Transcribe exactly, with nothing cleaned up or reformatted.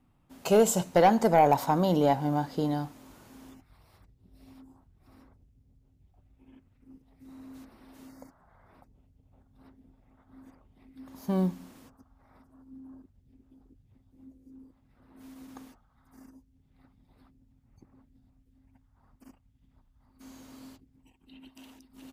Qué desesperante para las familias, me imagino. Mm.